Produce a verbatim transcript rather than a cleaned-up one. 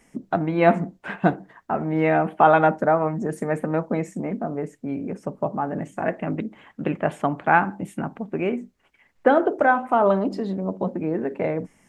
A minha, a minha fala natural, vamos dizer assim, mas também o conhecimento, uma vez que eu sou formada nessa área, tenho habi- habilitação para ensinar português, tanto para falantes de língua portuguesa, que é